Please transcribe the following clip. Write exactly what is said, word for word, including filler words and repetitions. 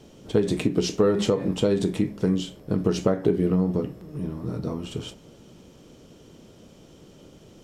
Tries to keep his spirits up and tries to keep things in perspective, you know, but, you know, that, that was just...